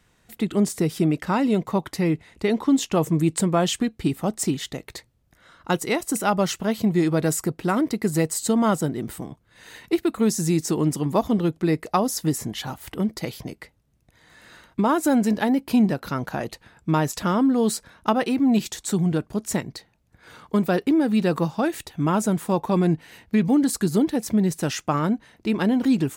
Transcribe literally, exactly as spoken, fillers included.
beschäftigt uns der Chemikaliencocktail, der in Kunststoffen wie zum Beispiel P V C steckt. Als erstes aber sprechen wir über das geplante Gesetz zur Masernimpfung. Ich begrüße Sie zu unserem Wochenrückblick aus Wissenschaft und Technik. Masern sind eine Kinderkrankheit, meist harmlos, aber eben nicht zu hundert Prozent. Und weil immer wieder gehäuft Masern vorkommen, will Bundesgesundheitsminister Spahn dem einen Riegel